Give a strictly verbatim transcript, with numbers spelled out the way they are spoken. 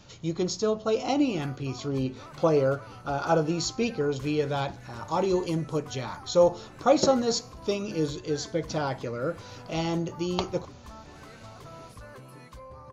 You can still play any M P three player uh, out of these speakers via that uh, audio input jack. So price on this thing is is spectacular, and the the